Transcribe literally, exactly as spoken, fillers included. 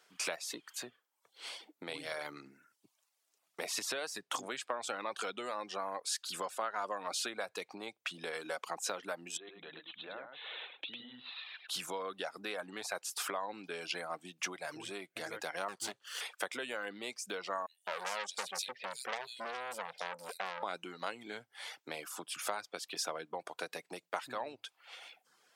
classique, tu sais. Mais, oui. euh, mais c'est ça, c'est de trouver, je pense, un entre-deux entre genre ce qui va faire avancer la technique puis le, l'apprentissage de la musique de l'étudiant, puis qui va garder allumer sa petite flamme de j'ai envie de jouer de la musique oui, à l'intérieur, tu sais. Fait que là, il y a un mix de genre à deux mains, là, mais il faut que tu le fasses parce que ça va être bon pour ta technique. Par mmh. contre,